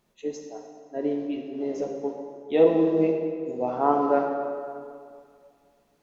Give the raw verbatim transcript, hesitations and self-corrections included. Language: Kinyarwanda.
Chester nari mbizi neza ko yari umwe mu bahanga